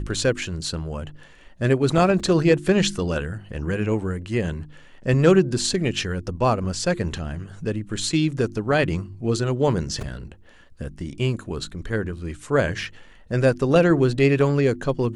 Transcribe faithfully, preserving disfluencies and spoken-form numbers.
perception somewhat, and it was not until he had finished the letter and read it over again and noted the signature at the bottom a second time that he perceived that the writing was in a woman's hand, that the ink was comparatively fresh, and that the letter was dated only a couple of